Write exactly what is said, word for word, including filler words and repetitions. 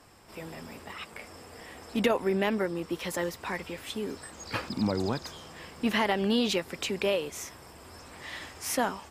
Your memory back. You don't remember me because I was part of your fugue. My what? You've had amnesia for two days. So,